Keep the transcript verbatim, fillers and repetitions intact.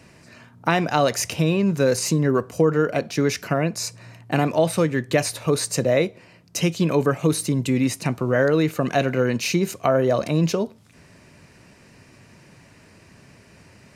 I'm Alex Kane, the senior reporter at Jewish Currents, and I'm also your guest host today, taking over hosting duties temporarily from editor-in-chief Ariel Angel.